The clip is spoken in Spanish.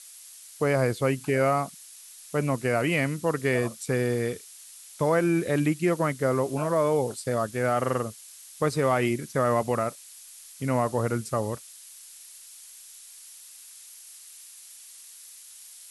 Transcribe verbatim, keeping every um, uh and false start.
pues eso ahí queda, pues no queda bien porque se, todo el, el líquido con el que lo- uno lo adobó se va a quedar, pues se va a ir, se va a evaporar y no va a coger el sabor.